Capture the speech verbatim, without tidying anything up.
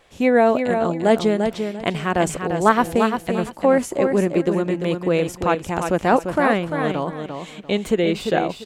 hero, hero and a legend, and, a legend, and had us, and had laughing. us laughing. And of course, and of course it wouldn't be the Women Make Waves podcast without, without crying a little, little in today's, in today's show.